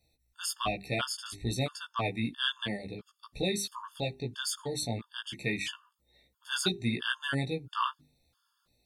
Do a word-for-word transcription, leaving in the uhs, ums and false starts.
This podcast is presented by the Narrative, a place for reflective discourse on education. Visit the narrative dot